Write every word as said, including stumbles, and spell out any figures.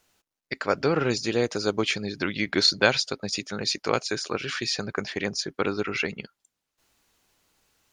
Эквадор разделяет озабоченность других государств относительно ситуации, сложившейся на Конференции по разоружению.